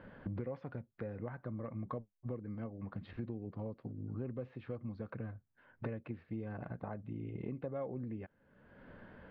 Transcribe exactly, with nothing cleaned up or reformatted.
الدراسة كانت الواحد كان مر- مكبر دماغه وما كانش فيه ضغوطات، وغير بس شوية مذاكرة تركز فيها هتعدي. انت بقى قول لي يعني.